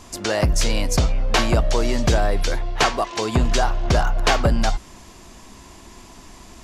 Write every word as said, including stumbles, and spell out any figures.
Black tints, di ako yung driver, haba ko yung black black habang nak